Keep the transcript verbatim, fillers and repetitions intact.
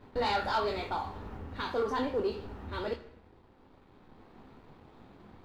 แล้วจะเอายังไงต่อหาโซลูชันให้กูดิหาไม่ได้